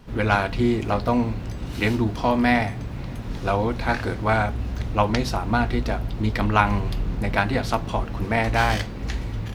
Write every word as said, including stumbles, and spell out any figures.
เวลาที่เราต้องเลี้ยงดูพ่อแม่แล้วถ้าเกิดว่าเราไม่สามารถที่จะมีกำลังในการที่จะซัพพอร์ตคุณแม่ได้